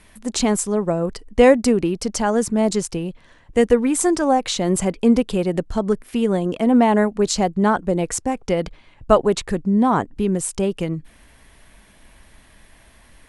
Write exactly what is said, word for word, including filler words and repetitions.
The Chancellor wrote, their duty to tell His Majesty that the recent elections had indicated the public feeling in a manner which had not been expected, but which could not be mistaken.